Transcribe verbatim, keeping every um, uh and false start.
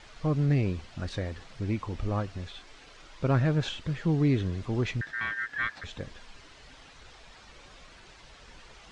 "Pardon me," I said, with equal politeness, "but I have a special reason for wishing to step."